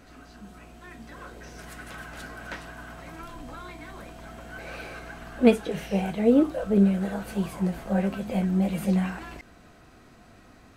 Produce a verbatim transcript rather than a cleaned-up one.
Mister Fred, are you rubbing your little face on the floor to get that medicine out?